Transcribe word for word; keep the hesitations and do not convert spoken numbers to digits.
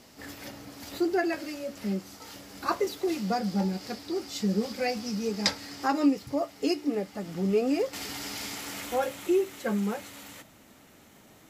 सुंदर लग रही है फ्रेंड्स। आप इसको एक बार बनाकर तो जरूर ट्राई कीजिएगा। अब हम इसको एक मिनट तक भूनेंगे और एक चम्मच